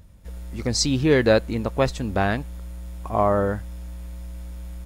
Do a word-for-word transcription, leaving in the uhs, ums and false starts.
you can see here that in the question bank, our